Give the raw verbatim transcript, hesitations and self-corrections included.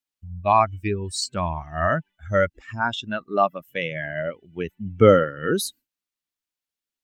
vaudeville star, her passionate love affair with Burrs,